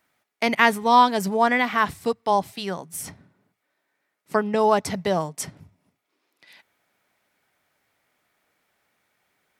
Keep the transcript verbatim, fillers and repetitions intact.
and as long as one and a half football fields for Noah to build.